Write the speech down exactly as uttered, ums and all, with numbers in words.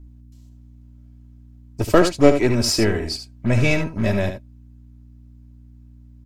The first book in the series, Mehin Menet,